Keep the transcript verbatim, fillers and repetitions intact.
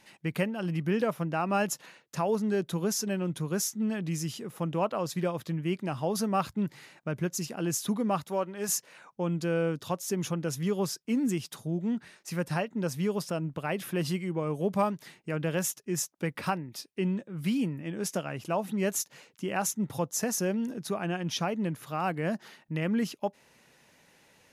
Wir kennen alle die Bilder von damals. Tausende Touristinnen und Touristen, die sich von dort aus wieder auf den Weg nach Hause machten, weil plötzlich alles zugemacht worden ist und äh, trotzdem schon das Virus in sich trugen. Sie verteilten das Virus dann breitflächig über Europa. Ja, und der Rest ist bekannt. In Wien, in Österreich, laufen jetzt die ersten Prozesse zu einer entscheidenden Frage, nämlich ob